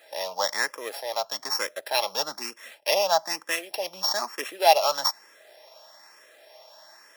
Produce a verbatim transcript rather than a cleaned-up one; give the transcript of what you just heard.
And what Erica was saying, I think it's like accountability. And I think, man, you can't be selfish. You got to understand.